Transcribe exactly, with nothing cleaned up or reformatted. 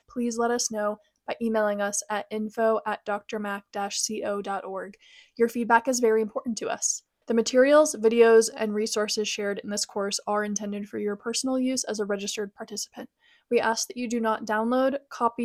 please let us know by emailing us at info at d r mac dash co dot org. Your feedback is very important to us. The materials, videos, and resources shared in this course are intended for your personal use as a registered participant. We ask that you do not download, copy,